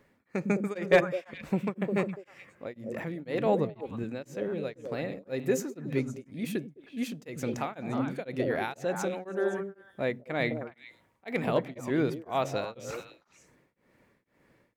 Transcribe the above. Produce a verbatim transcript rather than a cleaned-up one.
like, yeah. Like, have you made all the, the necessary like planning? Like, this is a big deal. You should you should take some time. You got to get your assets in order. Like, can I I can help you through this process.